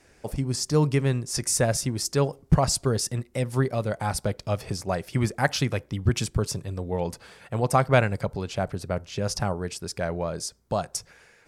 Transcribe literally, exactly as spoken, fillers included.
he was still given success. He was still prosperous in every other aspect of his life. He was actually like the richest person in the world. And we'll talk about it in a couple of chapters about just how rich this guy was. But